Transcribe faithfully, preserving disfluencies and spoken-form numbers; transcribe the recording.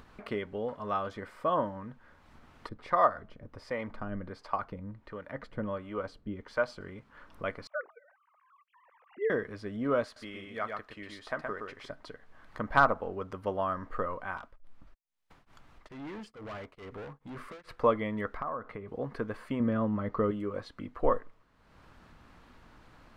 Cable allows your phone to charge at the same time it is talking to an external U S B accessory like a Here is a U S B Yoctopuse temperature sensor compatible with the Valarm Pro app. To use the Y cable, you first plug in your power cable to the female micro U S B port.